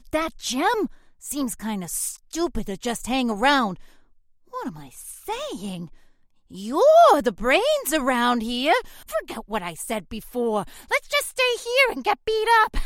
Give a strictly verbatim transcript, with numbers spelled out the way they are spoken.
That gem seems kind of stupid to just hang around. What am I saying? You're the brains around here. Forget what I said before. Let's just stay here and get beat up.